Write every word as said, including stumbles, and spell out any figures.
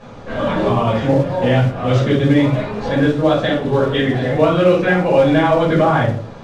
Uh, yeah, looks good to me. And this is what samples work. Give you just one little sample, and now what to buy.